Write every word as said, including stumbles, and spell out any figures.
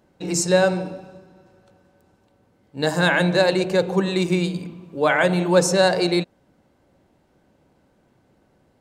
الإسلام نهى عن ذلك كله وعن الوسائل